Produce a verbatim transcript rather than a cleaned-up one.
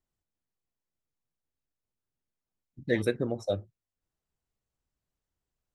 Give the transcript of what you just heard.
C'est exactement ça.